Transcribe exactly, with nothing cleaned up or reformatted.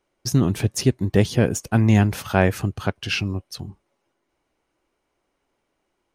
und verzierten Dächer ist annähernd frei von praktischer Nutzung.